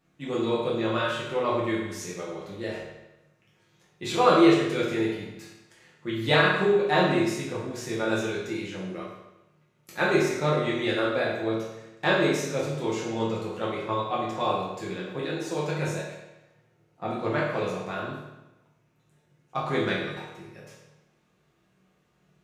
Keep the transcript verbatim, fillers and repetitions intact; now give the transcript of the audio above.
gondolkodni a másikról, ahogy ő húsz éve volt, ugye? És valami ilyesmi történik itt, hogy Jákob emlékszik a húsz évvel ezelőtti Ézsaura. Emlékszik arra, hogy ő milyen ember volt, emlékszik az utolsó mondatokra, amit hallott tőlem. Hogyan szóltak ezek? Amikor meghal az apám, akkor én meglak.